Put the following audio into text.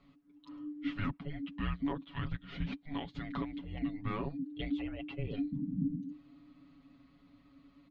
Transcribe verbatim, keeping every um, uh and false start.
Schwerpunkt bilden aktuelle Geschichten aus den Kantonen Bern und Solothurn.